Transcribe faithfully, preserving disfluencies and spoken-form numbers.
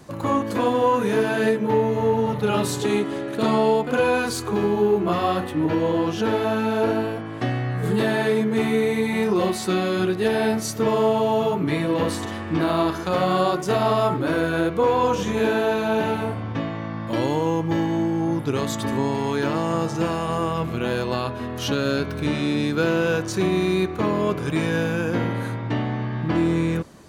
Ku Tvojej múdrosti kto preskúmať môže, v nej milosrdenstvo, milosť nachádzame Božie. O múdrosť Tvoja zavrela všetky veci pod hriech.